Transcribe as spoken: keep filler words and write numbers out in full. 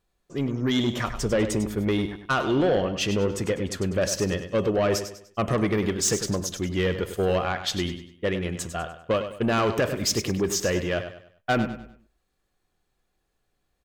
something really captivating for me at launch in order to get me to invest in it. Otherwise, I'm probably going to give it six months to a year before actually getting into that. But for now, definitely sticking with Stadia. Um,